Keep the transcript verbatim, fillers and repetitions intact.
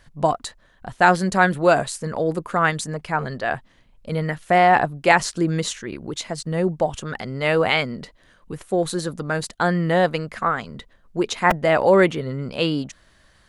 but a thousand times worse than all the crimes in the calendar, in an affair of ghastly mystery which has no bottom and no end, with forces of the most unnerving kind, which had their origin in an age